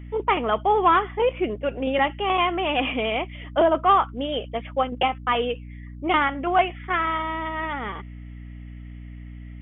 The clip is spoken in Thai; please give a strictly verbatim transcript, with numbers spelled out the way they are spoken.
มันแต่งแล้วปะวะเฮ้ยถึงจุดนี้แล้วแกแหมเออแล้วก็นี่จะชวนแกไปงานด้วยค่ะ